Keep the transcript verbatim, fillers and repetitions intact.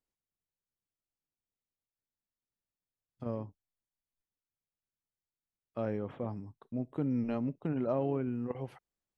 اه، ايوه فاهمك. ممكن ممكن الاول نروحوا في